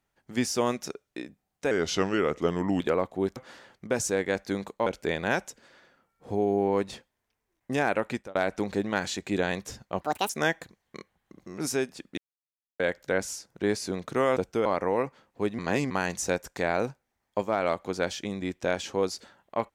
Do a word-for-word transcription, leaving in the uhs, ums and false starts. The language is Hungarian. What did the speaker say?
Viszont teljesen véletlenül úgy alakult. Beszélgettünk a történet, hogy nyárra kitaláltunk egy másik irányt a podcastnek. Ez egy projekt lesz részünkről, tehát arról, hogy mely mindset kell a vállalkozás indításhoz,